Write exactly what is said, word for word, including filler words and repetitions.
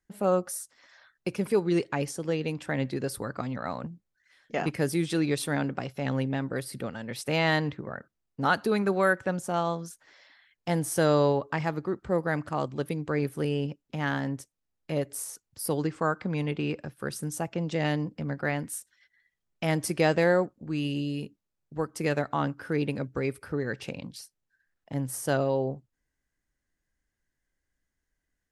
folks, it can feel really isolating trying to do this work on your own. Yeah. Because usually you're surrounded by family members who don't understand, who are not doing the work themselves. And so I have a group program called Living Bravely, and it's solely for our community of first and second gen immigrants. And together we work together on creating a brave career change. And so